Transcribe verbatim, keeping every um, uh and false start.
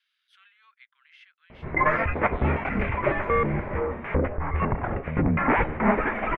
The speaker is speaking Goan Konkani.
सोलिओ एकोणीसशे ऐंशी